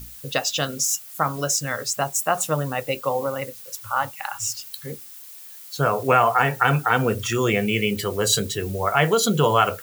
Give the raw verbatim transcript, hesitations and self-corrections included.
suggestions from listeners. That's that's really my big goal related to this podcast. Great. So, well, I, I'm I'm with Julia needing to listen to more. I listen to a lot of